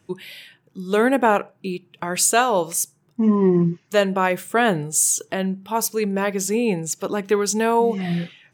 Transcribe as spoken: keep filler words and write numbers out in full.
learn about each, ourselves mm. than by friends and possibly magazines. But like there was no yeah.